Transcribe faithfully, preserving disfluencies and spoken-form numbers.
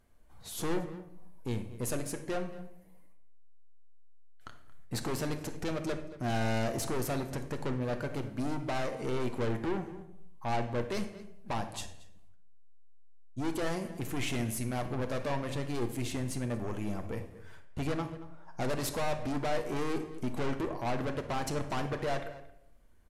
सो ए, ऐसा लिख सकते हैं हम, इसको ऐसा लिख सकते हैं, मतलब आ, इसको ऐसा लिख सकते हैं कुल मिलाकर के B bye A equal to आठ बटे पांच। ये क्या है, इफिशियंसी। मैं आपको बताता हूं हमेशा कि इफिशियंसी मैंने बोली यहाँ पे, ठीक है ना। अगर इसको आप B bye A equal to आठ बटे पांच, अगर पांच बटे आठ